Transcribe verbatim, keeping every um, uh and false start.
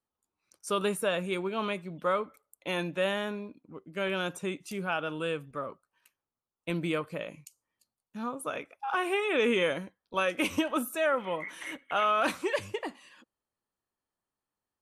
So they said, here, we're going to make you broke, and then we're going to teach you how to live broke and be okay. And I was like, I hated it here. Like, it was terrible. Uh,